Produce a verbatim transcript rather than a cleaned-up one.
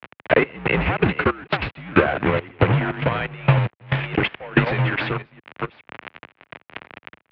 Right? And have the courage to do that, right? When you're finding there's parties in your service